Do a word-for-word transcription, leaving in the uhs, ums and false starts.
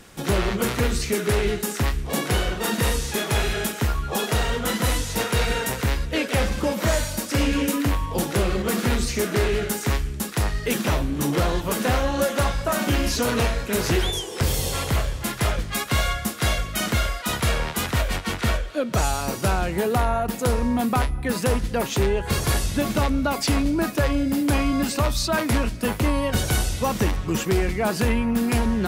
Over mijn kunstgebied. Over mijn kunstgebied. Over mijn kunstgebied. Ik heb confetti over mijn kunstgebied. Ik kan nu wel vertellen dat dat niet zo lekker zit. Een paar dagen later, mijn bakkes deed nog zeer. De tandarts ging meteen mijn stofzuiger tekeer. Want ik moest weer gaan zingen